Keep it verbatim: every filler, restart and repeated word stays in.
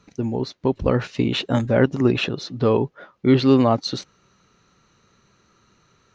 The most popular fish and very delicious, though usually not sustainable.